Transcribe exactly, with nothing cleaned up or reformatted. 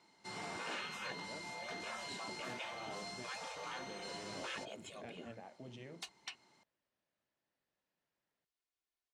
Ethiopia. Would you?